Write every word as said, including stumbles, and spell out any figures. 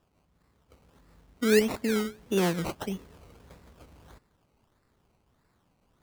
Местные новости.